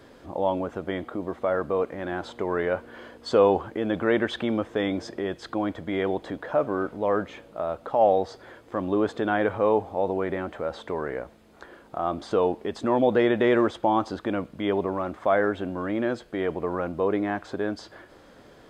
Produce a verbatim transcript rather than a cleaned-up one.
along with a Vancouver fireboat and Astoria. So in the greater scheme of things, it's going to be able to cover large uh, calls from Lewiston, Idaho, all the way down to Astoria. Um, so its normal day-to-day response is going to be able to run fires in marinas, be able to run boating accidents,